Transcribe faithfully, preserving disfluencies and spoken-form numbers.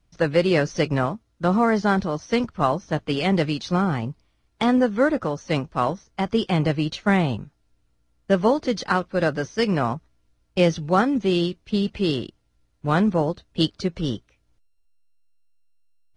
the video signal, the horizontal sync pulse at the end of each line, and the vertical sync pulse at the end of each frame. The voltage output of the signal is one V P P, one volt peak to peak.